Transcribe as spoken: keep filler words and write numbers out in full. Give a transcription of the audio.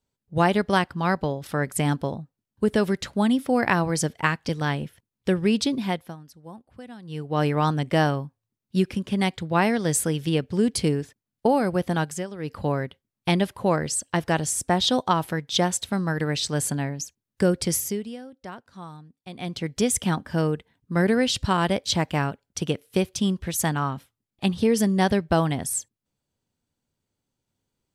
White or black marble, for example. With over twenty-four hours of active life, the Regent headphones won't quit on you while you're on the go. You can connect wirelessly via Bluetooth or with an auxiliary cord. And of course, I've got a special offer just for Murderish listeners. Go to sudio dot com and enter discount code MurderishPod at checkout to get fifteen percent off. And here's another bonus.